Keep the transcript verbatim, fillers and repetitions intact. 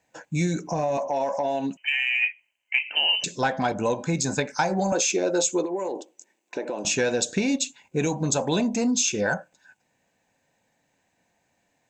You uh, are on, like my blog page, and think, I want to share this with the world. Click on share this page. It opens up LinkedIn Share.